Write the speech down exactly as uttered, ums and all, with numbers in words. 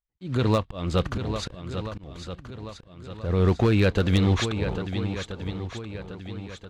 И горлопан заткнулся. Второй рукой я отодвинул, что, отодвинул, отодвинул, отодвинул, отодвинул.